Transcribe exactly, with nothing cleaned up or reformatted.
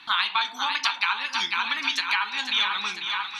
หายไปกูว่าไม่จัดการเรื่องอื่นกูไม่ได้มีจัดการเรื่องเดียวนะมึง